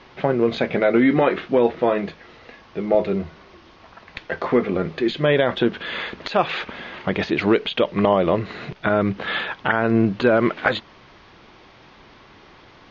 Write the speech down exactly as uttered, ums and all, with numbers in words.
find one second hand, or you might well find the modern equivalent. It's made out of tough, I guess it's ripstop nylon, um, and um, as